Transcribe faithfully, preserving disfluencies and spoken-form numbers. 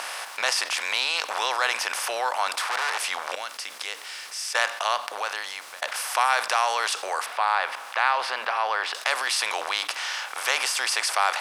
Message me, Will Reddington four, on Twitter if you want to get set up, whether you bet five dollars or five thousand dollars every single week. Vegas three sixty-five